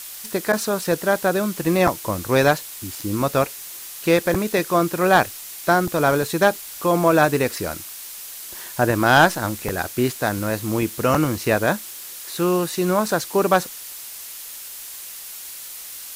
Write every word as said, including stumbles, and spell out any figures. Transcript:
En este caso se trata de un trineo con ruedas y sin motor que permite controlar tanto la velocidad como la dirección. Además, aunque la pista no es muy pronunciada, sus sinuosas curvas